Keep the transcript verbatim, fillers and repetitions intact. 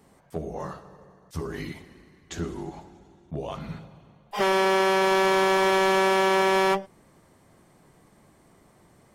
four, three, two, one.